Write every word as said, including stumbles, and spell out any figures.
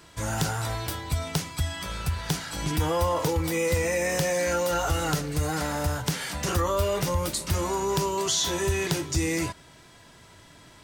Но умела она тронуть души людей.